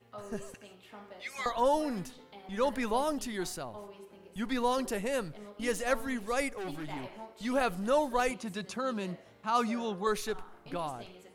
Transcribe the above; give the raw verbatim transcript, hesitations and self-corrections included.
always think Trump is... You are owned. You don't belong to yourself. You belong to him. He has every right over you. You have no right to determine how you will worship God.